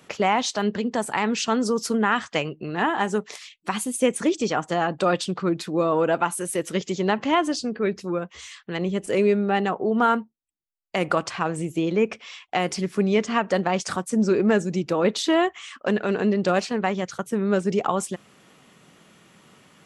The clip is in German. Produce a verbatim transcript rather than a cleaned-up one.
clasht, dann bringt das einem schon so zum Nachdenken, ne? Also was ist jetzt richtig aus der deutschen Kultur oder was ist jetzt richtig in der persischen Kultur? Und wenn ich jetzt irgendwie mit meiner Oma, äh, Gott habe sie selig, äh, telefoniert habe, dann war ich trotzdem so immer so die Deutsche und, und, und in Deutschland war ich ja trotzdem immer so die Ausländerin.